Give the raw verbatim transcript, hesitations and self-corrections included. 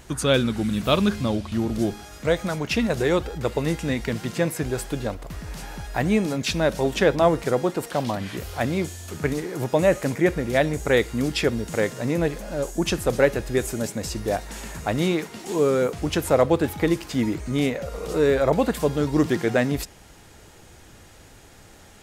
социально-гуманитарных наук ЮрГУ. Проектное обучение дает дополнительные компетенции для студентов. Они начинают получать навыки работы в команде, они при, выполняют конкретный реальный проект, не учебный проект, они на, э, учатся брать ответственность на себя, они э, учатся работать в коллективе, не э, работать в одной группе, когда они